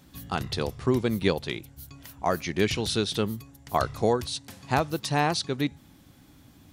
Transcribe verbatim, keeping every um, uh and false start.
until proven guilty. Our judicial system, our courts, have the task of determining